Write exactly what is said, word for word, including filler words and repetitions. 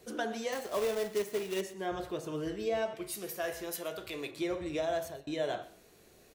Pandillas, obviamente este video es nada más cuando estamos de día. Puchis me estaba diciendo hace rato que me quiere obligar a salir a la